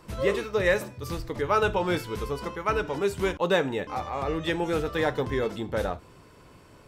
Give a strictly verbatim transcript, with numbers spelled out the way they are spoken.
Wiecie, co to jest? To są skopiowane pomysły, to są skopiowane pomysły ode mnie. A, a ludzie mówią, że to ja kopiuję od Gimpera.